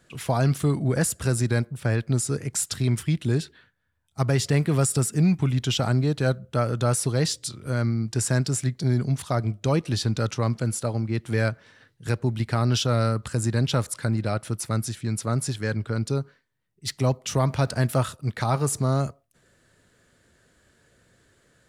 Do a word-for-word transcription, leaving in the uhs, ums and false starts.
vor allem für U S-Präsidentenverhältnisse extrem friedlich. Aber ich denke, was das Innenpolitische angeht, ja, da, da hast du recht, ähm, DeSantis liegt in den Umfragen deutlich hinter Trump, wenn es darum geht, wer republikanischer Präsidentschaftskandidat für zwanzig vierundzwanzig werden könnte. Ich glaube, Trump hat einfach ein Charisma,